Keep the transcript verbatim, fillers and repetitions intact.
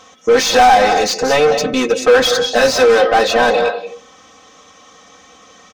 Rashid is claimed to be the first Azerbaijani